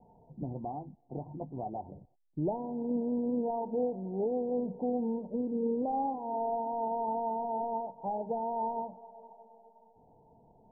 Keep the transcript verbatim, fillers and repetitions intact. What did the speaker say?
मेहरबान रहमत वाला है। लन यदुर्रुकुम इल्ला अज़ा,